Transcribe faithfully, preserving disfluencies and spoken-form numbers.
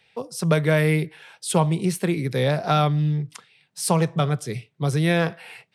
Sebagai suami istri gitu ya, um, solid banget sih. Maksudnya